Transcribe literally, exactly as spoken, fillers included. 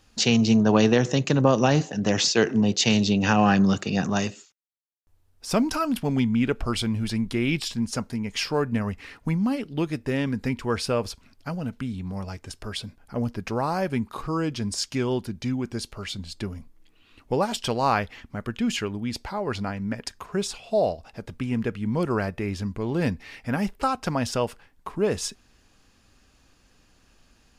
changing the way they're thinking about life, and they're certainly changing how I'm looking at life. Sometimes when we meet a person who's engaged in something extraordinary, we might look at them and think to ourselves, I want to be more like this person. I want the drive and courage and skill to do what this person is doing. Well, last July, my producer, Louise Powers, and I met Chris Hall at the B M W Motorrad Days in Berlin, and I thought to myself, Chris